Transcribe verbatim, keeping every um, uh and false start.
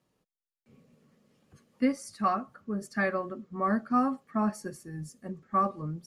This talk was titled "Markov Processes and Problems